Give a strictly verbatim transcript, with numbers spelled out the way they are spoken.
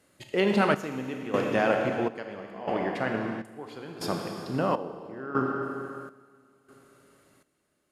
Anytime I say manipulate data, people look at me like, oh, you're trying to force it into something. No, you're